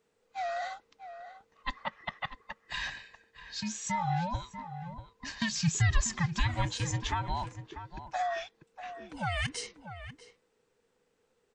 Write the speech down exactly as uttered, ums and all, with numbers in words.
She's sorry. She's so descriptive when she's in trouble. What?